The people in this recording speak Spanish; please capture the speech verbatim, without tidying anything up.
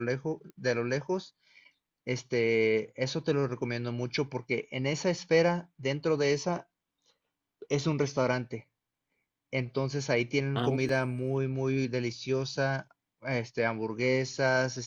lejos, de lo lejos, este, eso te lo recomiendo mucho porque en esa esfera, dentro de esa, es un restaurante. Entonces ahí tienen Ah, comida muy, muy deliciosa, este, hamburguesas,